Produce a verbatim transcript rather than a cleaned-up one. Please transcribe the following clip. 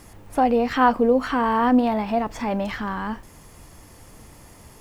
สวัสดีค่ะคุณลูกค้ามีอะไรให้รับใช้ไหมคะ